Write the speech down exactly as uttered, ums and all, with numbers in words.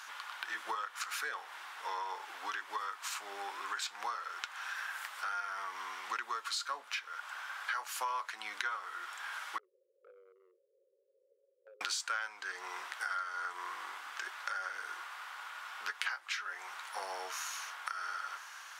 it work for film, or would it work for the written word? Um, would it work for sculpture? How far can you go with understanding um, the, uh, the capturing of uh,